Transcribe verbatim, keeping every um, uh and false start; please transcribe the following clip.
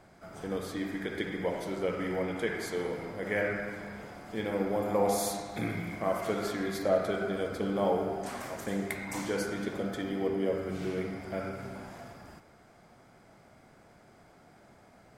you know, see if we could tick the boxes that we want to tick. So again, you know, one loss after the series started, you know, till now, I think we just need to continue what we have been doing and